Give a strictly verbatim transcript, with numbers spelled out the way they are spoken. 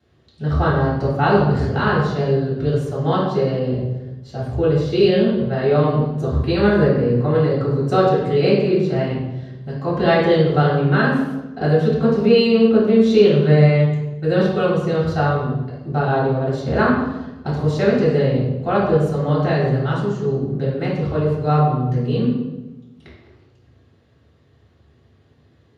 נכון, התופעה הזאת בכלל של פרסומות ש... שהפכו לשיר, והיום צוחקים על זה בכל מיני קבוצות של קריאייטיב, שהקופירייטרים כבר נמאס, אז הם פשוט כותבים, כותבים שיר, ו... וזה מה שכולם עושים עכשיו ברדיו. אבל השאלה, את חושבת שזה, כל הפרסומות האלה, זה משהו שהוא באמת יכול לפגוע במותגים?